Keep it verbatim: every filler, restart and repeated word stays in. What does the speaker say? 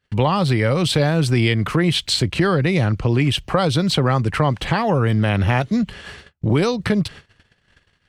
Blasio says the increased security and police presence around the Trump Tower in Manhattan will continue.